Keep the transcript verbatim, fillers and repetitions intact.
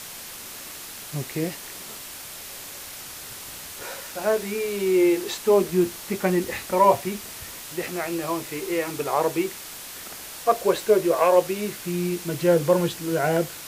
اوكي. فهذه الاستوديو التقني الاحترافي اللي احنا عندنا هون في اي ام بالعربي، اقوى استوديو عربي في مجال برمجة الالعاب